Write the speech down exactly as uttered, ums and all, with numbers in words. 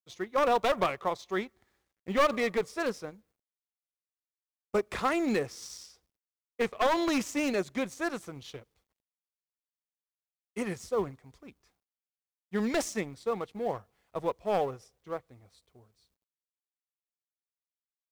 the street. You ought to help everybody across the street. And you ought to be a good citizen. But kindness, if only seen as good citizenship, it is so incomplete. You're missing so much more of what Paul is directing us towards.